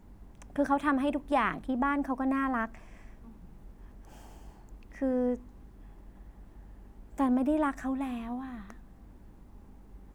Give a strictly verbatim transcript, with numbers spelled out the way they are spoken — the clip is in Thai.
คือเขาทำให้ทุกอย่างที่บ้านเขาก็น่ารักคือแต่ไม่ได้รักเขาแล้วอ่ะ